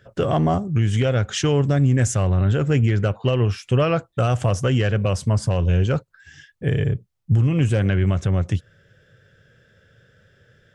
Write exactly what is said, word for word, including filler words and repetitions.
ama rüzgar akışı oradan yine sağlanacak ve girdaplar oluşturarak daha fazla yere basma sağlayacak. Bunun üzerine bir matematik